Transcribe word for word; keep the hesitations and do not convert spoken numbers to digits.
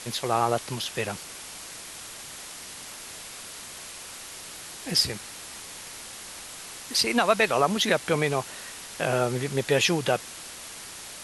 insolare l'atmosfera. Eh sì. Sì, no, vabbè, no, la musica più o meno eh, mi mi è piaciuta.